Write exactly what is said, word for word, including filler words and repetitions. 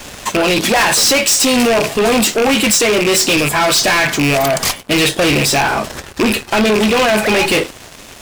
twenty, yeah, sixteen more points, or we could stay in this game of how stacked we are and just play this out. We, I mean, we don't have to make it